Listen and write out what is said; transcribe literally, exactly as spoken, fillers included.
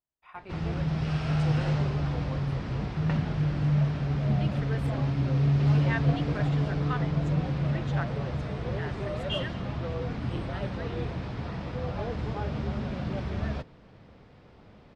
happy to do it until then. Thanks for listening. If you have any questions or comments, reach Doctor Winston at three six zero, eight nine three.